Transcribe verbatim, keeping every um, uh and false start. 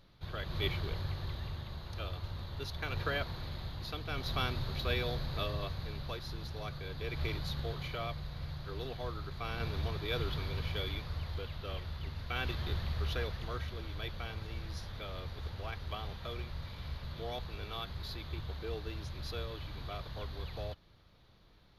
crack fish with. Uh, this kind of trap you sometimes find for sale uh, in places like a dedicated sports shop. They're a little harder to find than one of the others I'm going to show you, but um, if you find it for sale commercially, you may find these uh, with a black vinyl coating. More often than not, you see people build these themselves. You can buy the hardware cloth.